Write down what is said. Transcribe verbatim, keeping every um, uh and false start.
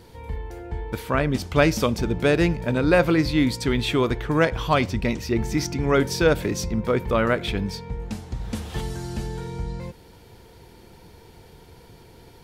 The frame is placed onto the bedding and a level is used to ensure the correct height against the existing road surface in both directions.